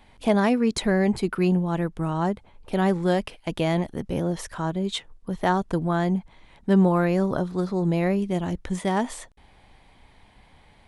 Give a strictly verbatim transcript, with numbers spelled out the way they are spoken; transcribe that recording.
Can I return to Greenwater Broad? Can I look again at the bailiff's cottage without the one memorial of little Mary that I possess?